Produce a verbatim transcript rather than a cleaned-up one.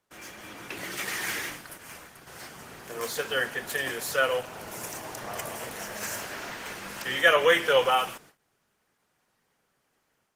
And it'll sit there and continue to settle. Uh, you got to wait though about